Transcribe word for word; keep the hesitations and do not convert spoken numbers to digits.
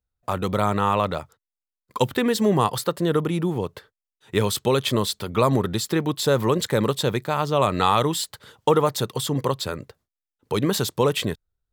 a dobrá nálada. K optimismu má ostatně dobrý důvod. Jeho společnost Glamour Distribuce v loňském roce vykázala nárůst o dvacet osm procent. Pojďme se společně